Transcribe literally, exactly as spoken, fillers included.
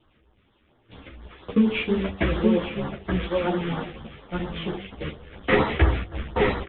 Включи передачу информации.